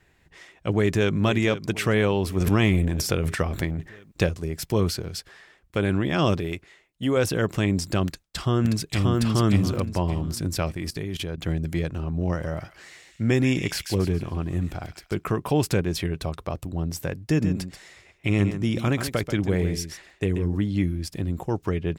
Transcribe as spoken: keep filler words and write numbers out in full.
a way to muddy up the trails with rain instead of dropping deadly explosives. But in reality, U S airplanes dumped tons and tons, tons and of bombs in Southeast Asia during the Vietnam War era. Many exploded on impact, but Kurt Kohlstedt is here to talk about the ones that didn't and the unexpected ways they were reused and incorporated